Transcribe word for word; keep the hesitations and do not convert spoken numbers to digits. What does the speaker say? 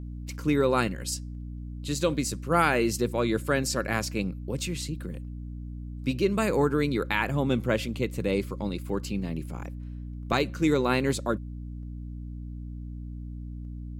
to clear aligners. Just don't be surprised if all your friends start asking, what's your secret? Begin by ordering your at-home impression kit today for only fourteen ninety-five dollars. Byte clear aligners are